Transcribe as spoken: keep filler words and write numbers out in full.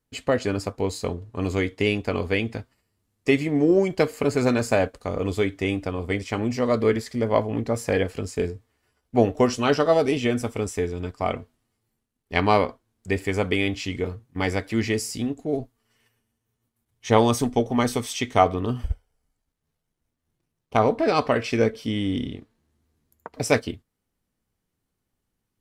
de partida nessa posição, anos oitenta, noventa. Teve muita francesa nessa época, anos oitenta, noventa, tinha muitos jogadores que levavam muito a sério a francesa. Bom, o Courtois jogava desde antes a francesa, né, claro. É uma defesa bem antiga, mas aqui o G cinco já é um lance um pouco mais sofisticado, né? Tá, vou pegar uma partida aqui... Essa aqui.